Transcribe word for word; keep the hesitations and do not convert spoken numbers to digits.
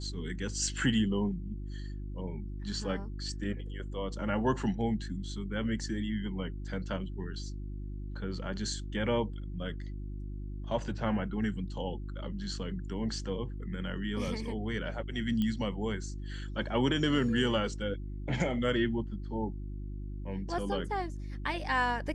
so it gets pretty lonely. Um, just like Uh-huh. staying in your thoughts, and I work from home too, so that makes it even like ten times worse. Cause I just get up and like half the time I don't even talk. I'm just like doing stuff, and then I realize, oh wait, I haven't even used my voice. Like I wouldn't even Yeah. realize that I'm not able to talk Well, until like sometimes I uh the